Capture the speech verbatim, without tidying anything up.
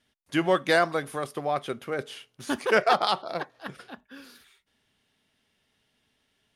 Do more gambling for us to watch on Twitch.